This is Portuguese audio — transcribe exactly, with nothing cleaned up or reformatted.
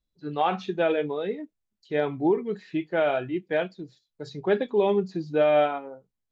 do norte da Alemanha, que é Hamburgo, que fica ali perto, fica cinquenta quilômetros da,